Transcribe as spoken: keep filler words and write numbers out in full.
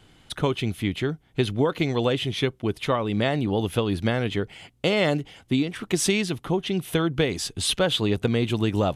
coaching future, his working relationship with Charlie Manuel, the Phillies manager, and the intricacies of coaching third base, especially at the major league level.